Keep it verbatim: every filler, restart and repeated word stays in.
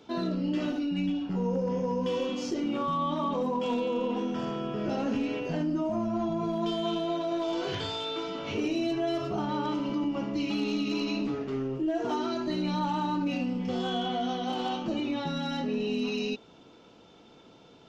Ang naglingkod sa'yo kahit ano hirap ang dumating, lahat ay aming kakayanin.